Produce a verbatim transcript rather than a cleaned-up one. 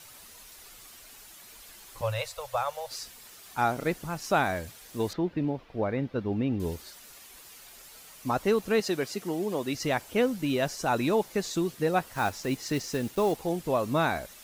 Con esto vamos a repasar los últimos cuarenta domingos. Mateo trece, versículo uno dice: Aquel día salió Jesús de la casa y se sentó junto al mar.